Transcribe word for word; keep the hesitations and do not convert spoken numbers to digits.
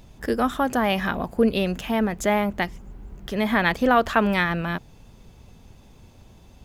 คือก็เข้าใจค่ะว่าคุณเอมแค่มาแจ้งแต่ในฐานะที่เราทำงานมา